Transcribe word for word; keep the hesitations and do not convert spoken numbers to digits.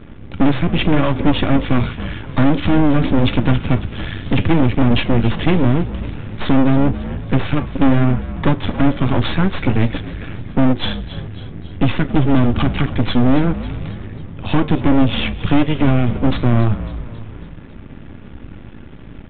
Und das habe ich mir auch nicht einfach einfallen lassen, weil ich gedacht habe, ich bringe euch mal ein schweres Thema, sondern es hat mir Gott einfach aufs Herz gelegt. Und ich sage noch mal ein paar Takte zu mir. Heute bin ich Prediger unserer